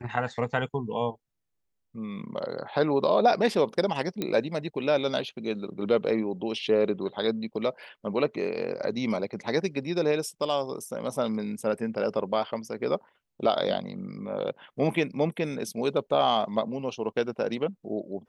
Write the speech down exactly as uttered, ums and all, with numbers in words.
الحلقة اتفرجت عليه كله اه. مم، حلو ده. اه لا ماشي، هو بتكلم عن الحاجات القديمه دي كلها، اللي انا عايش في جل- جلباب ابي والضوء الشارد والحاجات دي كلها. ما بقول لك آه، قديمه، لكن الحاجات الجديده اللي هي لسه طالعه س- مثلا من سنتين ثلاثه اربعه خمسه كده، لا يعني م- ممكن ممكن اسمه ايه ده بتاع مأمون وشركاه ده تقريبا،